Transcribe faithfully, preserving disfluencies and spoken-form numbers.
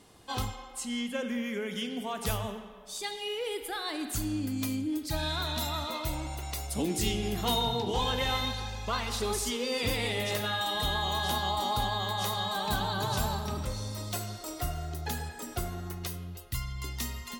骑着驴儿樱花轿，相遇在今朝。从今后我俩白首偕老。